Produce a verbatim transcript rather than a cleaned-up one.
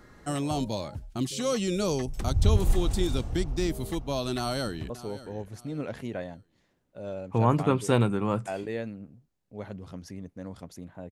Aaron Lombard. I'm sure you know October fourteenth is a big day for football in our area. بص هو هو في سنينه الأخيرة يعني. هو عنده كام سنة دلوقتي؟ حاليا واحد وخمسين اثنين وخمسين حاجة.